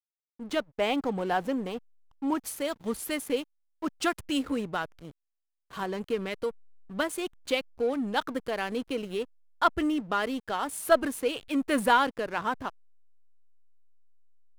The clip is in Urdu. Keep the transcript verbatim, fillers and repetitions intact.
جب بینک ملازم نے مجھ سے غصے سے اچٹتی ہوئی بات کی حالانکہ میں تو بس ایک چیک کو نقد کرانے کے لیے اپنی باری کا صبر سے انتظار کر رہا تھا۔